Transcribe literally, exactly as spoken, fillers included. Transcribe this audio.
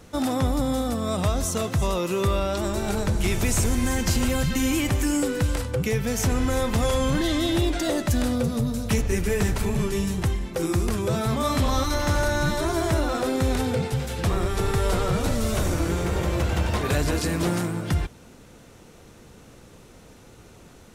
सफरुआ केबे सुना झियटी तू केबे सुना भौणी टे तू केते बेले पुणी तू आमा राजा जेमा